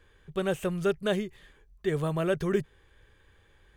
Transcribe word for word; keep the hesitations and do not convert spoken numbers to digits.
कल्पना समजत नाही तेव्हा मला थोडी